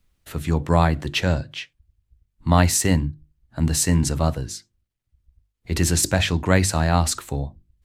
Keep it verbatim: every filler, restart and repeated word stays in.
of your bride the Church, my sin and the sins of others. It is a special grace I ask for,